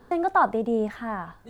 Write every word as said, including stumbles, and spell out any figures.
เจนก็ตอบดีๆค่ะ